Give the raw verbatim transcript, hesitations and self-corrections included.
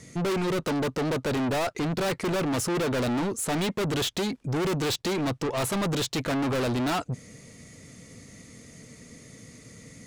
ಒಂಬೈನೂರ ತೊಂಬತ್ತೊಂಬತ್ತರಿಂದ ಇಂಟ್ರಾಕ್ಯುಲರ್ ಮಸೂರಗಳನ್ನು ಸಮೀಪದೃಷ್ಟಿ, ದೂರದೃಷ್ಟಿ ಮತ್ತು ಅಸಮದೃಷ್ಟಿ ಕಣ್ಣುಗಳಲ್ಲಿನ